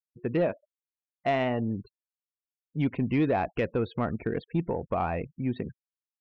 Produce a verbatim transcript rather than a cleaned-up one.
the diff. And you can do that, get those smart and curious people by using